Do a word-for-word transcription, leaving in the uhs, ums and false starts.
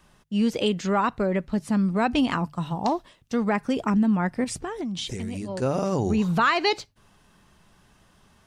use a dropper to put some rubbing alcohol directly on the marker sponge. There and it you will go. Revive it.